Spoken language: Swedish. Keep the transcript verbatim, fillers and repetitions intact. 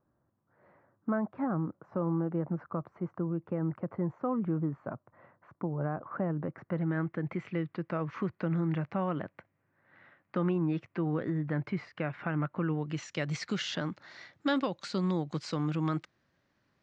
Man kan, som vetenskapshistorikern Katrin Soljo visat, spåra självexperimenten till slutet av sjuttonhundratalet. De ingick då i den tyska farmakologiska diskursen, men var också något som romant-